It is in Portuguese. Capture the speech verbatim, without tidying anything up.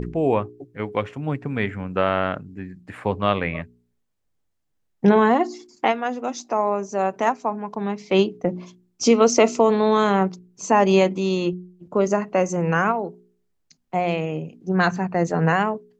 boa. Eu gosto muito mesmo da, de, de forno a lenha. Não é? É mais gostosa, até a forma como é feita. Se você for numa pizzaria de coisa artesanal, é, de massa artesanal.